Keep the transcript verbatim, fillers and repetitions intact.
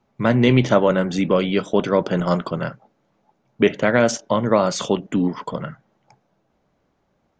من نمیتوانم زیبایی خود را پنهان کنم. بهتر است آن را از خود دور کنم.